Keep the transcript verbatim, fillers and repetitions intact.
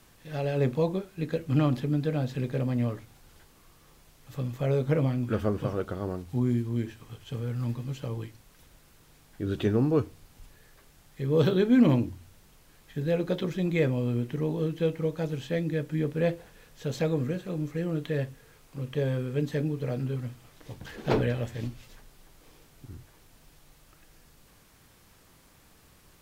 A l'époque, non, c'est maintenant, c'est le Caramanol. La fanfare de Caraman. La fanfare de Caraman. Oui, oui, ça fait un nom comme ça, oui. Et vous étiez nombreux? Et au début, non. C'était le quatorzième, trois, quatre, cinq, et puis après, ça s'est gonflé, ça s'est gonflé, on était, on était vingt-cinq ou trente, après à la fin.